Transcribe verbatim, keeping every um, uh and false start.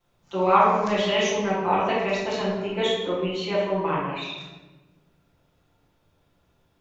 Toau només és una part d'aquestes antigues províncies romanes.